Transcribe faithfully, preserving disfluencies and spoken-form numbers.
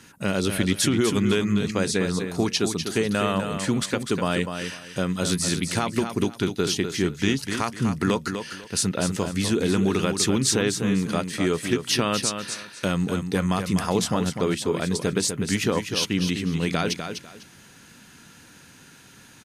Also für die Zuhörenden, ich weiß, da sind Coaches und Trainer und Führungskräfte bei. Also diese Vocablo-Produkte, das steht für Bildkartenblock. Das sind einfach visuelle Moderationshilfen, gerade für Flipcharts. Und der Martin Hausmann hat, glaube ich, so eines der besten Bücher auch geschrieben, die ich im Regal